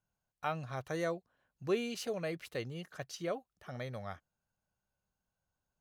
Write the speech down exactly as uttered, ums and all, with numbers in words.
आं हाथायाव बै सेवनाय फिथाइनि खाथियाव थांनाय नङा।